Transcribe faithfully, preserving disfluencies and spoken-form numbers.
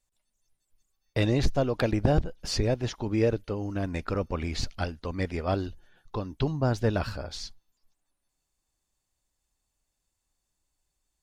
En esta localidad se ha descubierto una necrópolis altomedieval con tumbas de lajas.